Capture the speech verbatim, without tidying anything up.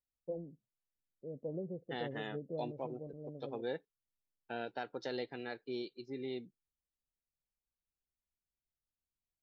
কম problem face করতে হ্যাঁ হবে হ্যাঁ, যেহেতু কম আমরা সব প্রবলেম ফেস অনলাইনে করতে করবো। হবে। আহ, তারপর চাইলে এখানে আর কি ইজিলি